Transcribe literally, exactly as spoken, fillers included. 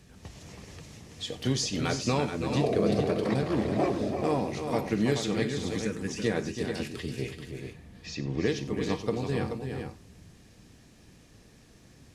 Surtout si maintenant vous me dites que votre patron l'a vu. Non, je crois que le mieux serait que vous vous adressiez à un détective privé. Si vous voulez, je peux vous en recommander un.